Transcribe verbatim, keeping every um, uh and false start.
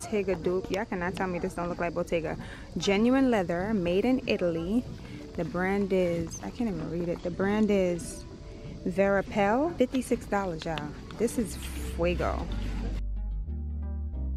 Bottega dupe. Y'all cannot tell me this don't look like Bottega. Genuine leather, made in Italy. The brand is, I can't even read it. The brand is Verapel. fifty-six dollars, y'all. This is fuego.